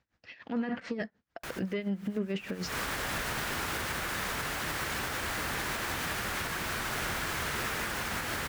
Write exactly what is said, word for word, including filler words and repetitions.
On a appris de nouvelles choses.